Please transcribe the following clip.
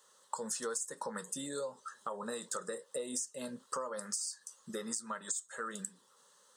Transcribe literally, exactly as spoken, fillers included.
Confió este cometido a un editor de Aix-en-Provence, Denis Marius Perrin.